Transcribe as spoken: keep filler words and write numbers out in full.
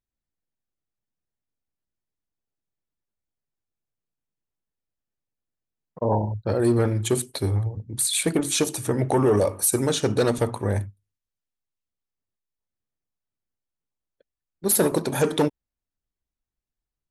اه تقريبا شفت، بس مش فاكر شفت الفيلم كله ولا لا، بس المشهد ده انا فاكره يعني. بص انا كنت بحب توم.